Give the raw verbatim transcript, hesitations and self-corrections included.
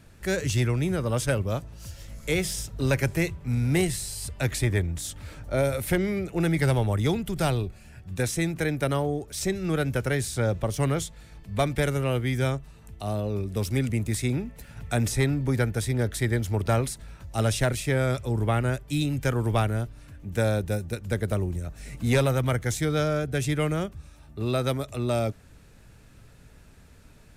que gironina de la Selva és la que té més accidents. Uh, fem una mica de memòria. Un total de cent trenta-nou, cent noranta-tres persones van perdre la vida el dos mil vint-i-cinc en cent vuitanta-cinc accidents mortals a la xarxa urbana i interurbana de, de, de, de Catalunya. I a la demarcació de, de Girona, la, de, la